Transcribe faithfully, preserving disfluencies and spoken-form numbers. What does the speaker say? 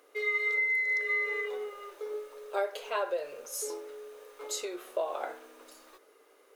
Are cabins too far?